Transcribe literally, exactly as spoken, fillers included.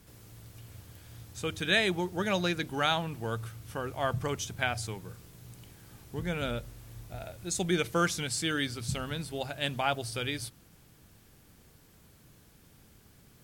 So today we're, we're going to lay the groundwork for our approach to Passover. We're going to, uh, this will be the first in a series of sermons we'll, and Bible studies.